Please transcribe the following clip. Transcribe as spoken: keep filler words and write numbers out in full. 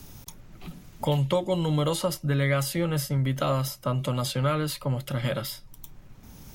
Contó con numerosas delegaciones invitadas tanto nacionales como extranjeras.